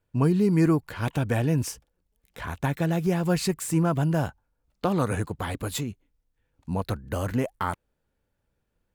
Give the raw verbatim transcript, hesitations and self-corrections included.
मैले मेरो खाता ब्यालेन्स खाताका लागि आवश्यक सीमाभन्दा तल रहेको पाएपछि म त डरले आत